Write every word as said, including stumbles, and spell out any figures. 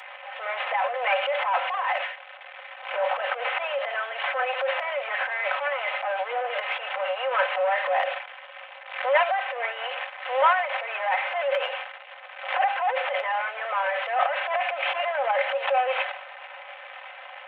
That would make your top five. You'll quickly see that only twenty percent of your current clients are really the people you want to work with. Number three, monitor your activity. Put a post-it note on your monitor or set a computer alert to gauge